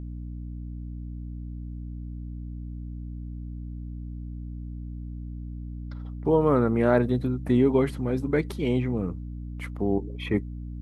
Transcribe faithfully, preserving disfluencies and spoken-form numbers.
Pô, mano, a minha área dentro do T I eu gosto mais do back-end, mano. Tipo, mexer